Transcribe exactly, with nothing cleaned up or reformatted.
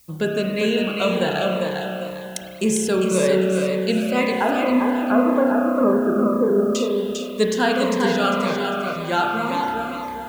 but the name of that is so good. In fact, I would like to propose the title, the genre, yacht rock.